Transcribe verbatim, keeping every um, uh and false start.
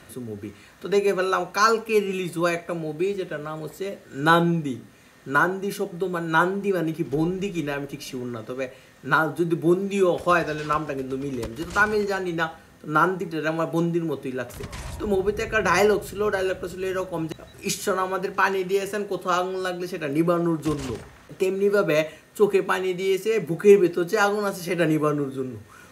কিছু মুভি। তো দেখে ফেললাম কালকে রিলিজ হওয়া একটা মুভি যেটার নাম হচ্ছে নান্দি। নান্দি শব্দ মানে নান্দি মানে কি বন্দি কিনা আমি ঠিক শিওর না, তবে না যদি বন্দিও হয় তাহলে নামটা কিন্তু মিলে, যেহেতু তামিল জানি না তো নান্দিটা আমার বন্দির মতোই লাগছে। তো মুভিতে একটা ডায়লগ ছিল, ডায়লগটা ছিল এরকম যে ঈশ্বর আমাদের পানি দিয়েছেন কোথাও আগুন লাগলে সেটা নিবানোর জন্য, তেমনিভাবে চোখে পানি দিয়েছে বুকের ভেতর যে আগুন আছে সেটা নিবানোর জন্য।